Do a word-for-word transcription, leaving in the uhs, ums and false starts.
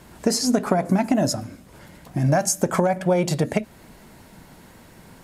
This is the correct mechanism, and that's the correct way to depict